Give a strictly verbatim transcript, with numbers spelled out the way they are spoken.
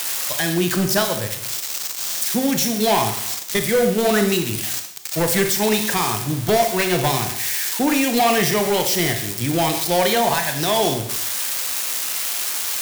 and weekly television. Who would you want if you're Warner Media or if you're Tony Khan, who bought Ring of Honor? Who do you want as your world champion? Do you want Claudio? I have no